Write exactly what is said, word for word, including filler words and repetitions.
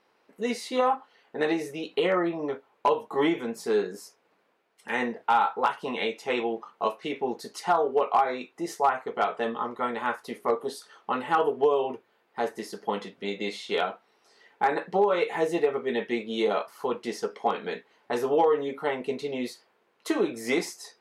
this year, and that is the airing of grievances, and uh, lacking a table of people to tell what I dislike about them, I'm going to have to focus on how the world has disappointed me this year. And boy, has it ever been a big year for disappointment. As the war in Ukraine continues to exist,